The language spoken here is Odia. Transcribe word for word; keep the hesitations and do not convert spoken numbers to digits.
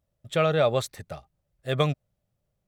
ଅଞ୍ଚଳରେ ଅବସ୍ଥିତ ଏବଂ